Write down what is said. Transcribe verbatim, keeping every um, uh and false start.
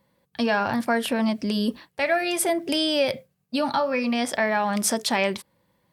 Yeah, unfortunately. Pero recently, yung awareness around sa child